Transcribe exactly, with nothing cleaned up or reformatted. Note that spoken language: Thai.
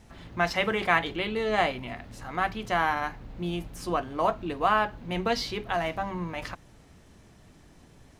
มาใช้บริการอีกเรื่อยๆเนี่ยสามารถที่จะมีส่วนลดหรือว่า membership อะไรบ้างไหมครับ